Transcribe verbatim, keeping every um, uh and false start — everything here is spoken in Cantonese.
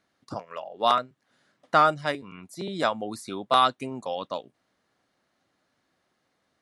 銅鑼灣，但係唔知有無小巴經嗰度